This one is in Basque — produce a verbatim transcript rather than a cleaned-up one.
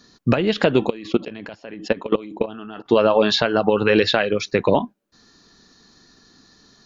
Bai eskatuko dizute nekazaritza ekologikoan onartua dagoen salda bordelesa erosteko?